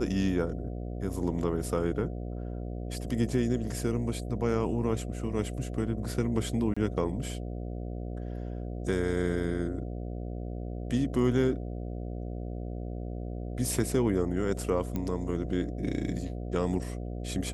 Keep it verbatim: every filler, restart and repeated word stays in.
da iyi yani, yazılımda vesaire. İşte bir gece yine bilgisayarın başında bayağı uğraşmış uğraşmış, böyle bilgisayarın başında uyuyakalmış. Ee, bir böyle bir sese uyanıyor etrafından, böyle bir e, yağmur, şimşek